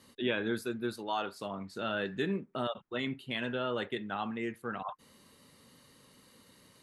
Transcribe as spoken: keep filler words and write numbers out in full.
Yeah, there's a, there's a lot of songs. Uh, didn't uh, Blame Canada like get nominated for an Oscar?